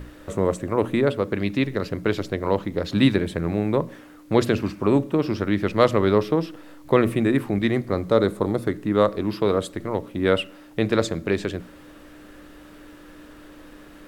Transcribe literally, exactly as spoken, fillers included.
Las nuevas tecnologías va a permitir que las empresas tecnológicas líderes en el mundo muestren sus productos, sus servicios más novedosos, con el fin de difundir e implantar de forma efectiva el uso de las tecnologías entre las empresas.